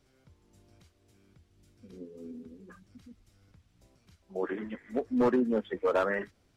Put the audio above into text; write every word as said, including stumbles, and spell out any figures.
Mm, Mourinho, Mourinho sicuramente.